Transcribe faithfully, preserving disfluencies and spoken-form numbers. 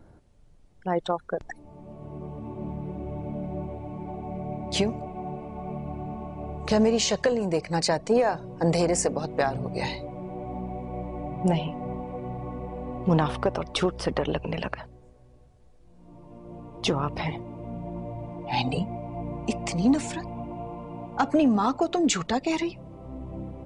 Light of कर दे। क्यों? क्या मेरी शक्ल नहीं देखना चाहती या अंधेरे से बहुत प्यार हो गया है? नहीं, मुनाफिकत और झूठ से डर लगने लगा। जो आप हैं। एनी, इतनी नफरत? अपनी माँ को तुम झूठा कह रही हो?